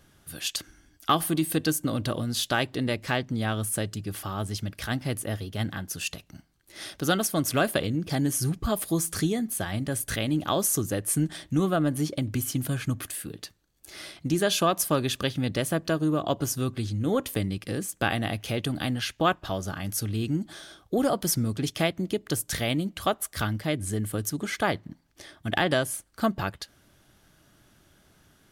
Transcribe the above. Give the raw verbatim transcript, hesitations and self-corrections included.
Wischt. Auch für die Fittesten unter uns steigt in der kalten Jahreszeit die Gefahr, sich mit Krankheitserregern anzustecken. Besonders für uns LäuferInnen kann es super frustrierend sein, das Training auszusetzen, nur weil man sich ein bisschen verschnupft fühlt. In dieser Shorts-Folge sprechen wir deshalb darüber, ob es wirklich notwendig ist, bei einer Erkältung eine Sportpause einzulegen oder ob es Möglichkeiten gibt, das Training trotz Krankheit sinnvoll zu gestalten. Und all das kompakt